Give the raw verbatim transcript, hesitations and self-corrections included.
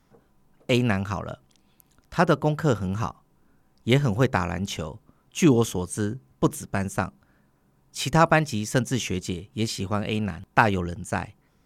A 男好了，他的功课很好，也很会打篮球，据我所知不止班上，其他班级甚至学姐也喜欢 A 男，大有人在。